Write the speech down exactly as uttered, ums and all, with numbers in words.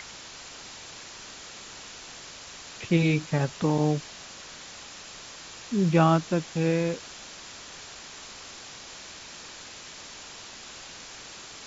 ठीक है, तो जहाँ तक है